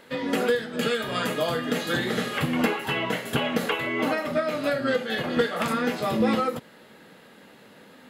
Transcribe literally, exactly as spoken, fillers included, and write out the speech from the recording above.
Daylight, all you can see. I had a fellow there with me behind, so I thought I'd